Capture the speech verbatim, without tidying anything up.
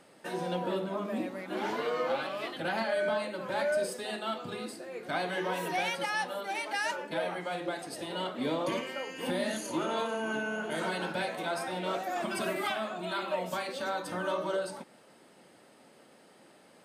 Is in the building with me? Right. Can I have everybody in the back to stand up, please? Can I have everybody in the back to stand up? Stand up. Can I have everybody back to stand up? Yo, fam, yo. Everybody in the back, you gotta stand up. Come to the front. We not gonna bite y'all. Turn up with us.